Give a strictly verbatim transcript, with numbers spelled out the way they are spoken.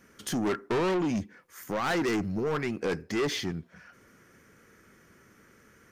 to an early Friday morning edition